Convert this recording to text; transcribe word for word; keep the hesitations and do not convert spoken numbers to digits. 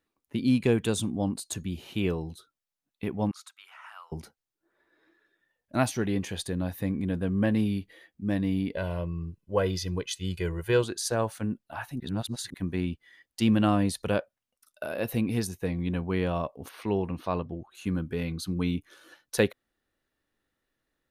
The ego doesn't want to be healed. It wants to be held. And that's really interesting. I think, you know, there are many, many um, ways in which the ego reveals itself. And I think as much as it can be demonized, but I, I think here's the thing, you know, we are flawed and fallible human beings, and we take